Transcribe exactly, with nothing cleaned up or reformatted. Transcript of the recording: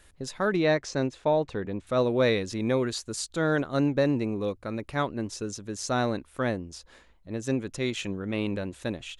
His hearty accents faltered and fell away as he noticed the stern, unbending look on the countenances of his silent friends, and his invitation remained unfinished.